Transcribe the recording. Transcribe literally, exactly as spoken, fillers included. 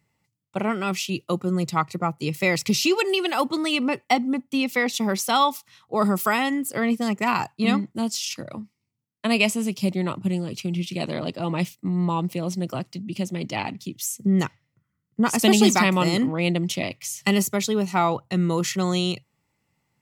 But I don't know if she openly talked about the affairs because she wouldn't even openly admit, admit the affairs to herself or her friends or anything like that. You know, mm, that's true. And I guess as a kid, you're not putting like two and two together. Like, oh, my f- mom feels neglected because my dad keeps no, not spending his time then, on random chicks. And especially with how emotionally